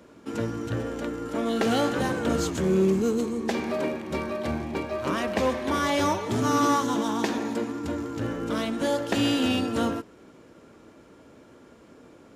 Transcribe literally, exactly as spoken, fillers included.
From a love that was true, I broke my own heart. I'm the king of